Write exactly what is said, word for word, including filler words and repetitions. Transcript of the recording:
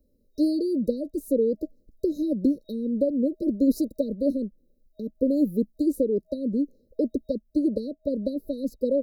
ਕਿਹੜੇ ਗਲਤ ਸਰੋਤ ਤੁਹਾਡੀ ਆਮਦਨ ਨੂੰ ਪ੍ਰਦੂਸ਼ਿਤ ਕਰਦੇ ਹਨ? ਆਪਣੇ ਵਿੱਤੀ ਸਰੋਤਾਂ ਦੀ ਉਤਪੱਤੀ ਦਾ ਪਰਦਾਫਾਸ਼ ਕਰੋ।